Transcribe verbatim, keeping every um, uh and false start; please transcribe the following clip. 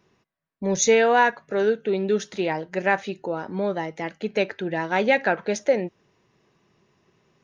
Museoak produktu industrial, grafikoa, moda eta arkitektura gaiak aurkezten ditu.